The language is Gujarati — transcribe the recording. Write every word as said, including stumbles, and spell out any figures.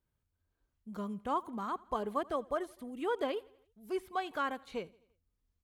ગંગટોકમાં પર્વતો પર સૂર્યોદય વિસ્મયકારક છે.